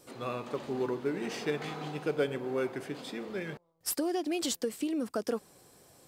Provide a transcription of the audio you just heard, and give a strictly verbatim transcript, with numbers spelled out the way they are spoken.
На такого рода вещи они никогда не бывают эффективными. Стоит отметить, что фильмы, в которых